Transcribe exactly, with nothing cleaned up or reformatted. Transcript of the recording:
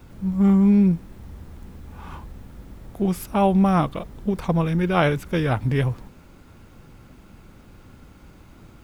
มึงกูเศร้ามากอ่ะกูทำอะไรไม่ได้เลยสักอย่างเดียว